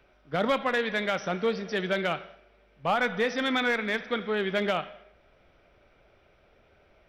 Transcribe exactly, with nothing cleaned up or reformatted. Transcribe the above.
గర్వపడే విధంగా సంతోషించే విధంగా భారతదేశమే మన దగ్గర నేర్చుకొని పోయే విధంగా